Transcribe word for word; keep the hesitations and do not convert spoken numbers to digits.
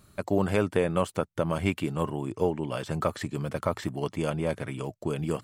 ja kuun helteen nostattama hiki norui oululaisen kaksikymmentäkaksivuotiaan jääkärijoukkueen johtajan